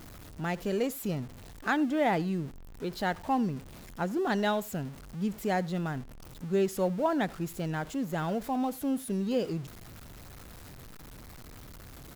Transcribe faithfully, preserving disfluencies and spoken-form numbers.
Michael Essien, Andrea Yu, Richard Comey, Azuma Nelson, Gifty Ajiman, Grace Obuona, Christian Nachuzi àwọn fọmọ sunsun ye edu